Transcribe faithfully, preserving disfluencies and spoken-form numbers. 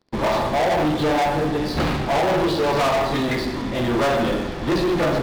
across all retail activities, all of your sales opportunities, and your revenue. This becomes